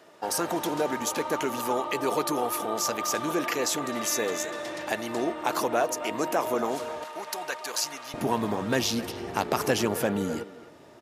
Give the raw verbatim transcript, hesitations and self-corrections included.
Incontournable du spectacle vivant est de retour en France avec sa nouvelle création deux mille seize. Animaux, acrobates et motards volants, autant d'acteurs inédits pour un moment magique à partager en famille.